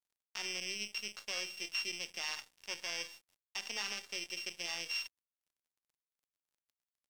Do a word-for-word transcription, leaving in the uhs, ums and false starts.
and the need to close the achievement gap for both economically disadvantaged